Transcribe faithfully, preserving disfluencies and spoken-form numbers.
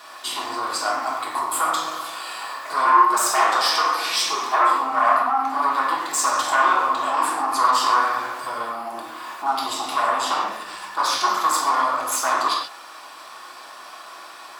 wie soll ich sagen, abgekupfert. Das zweite Stück steht auch in Bergen. Da gibt es ja Trolle und Elfen und solche äh, niedlichen Kerlchen. Das Stück, das wir als zweites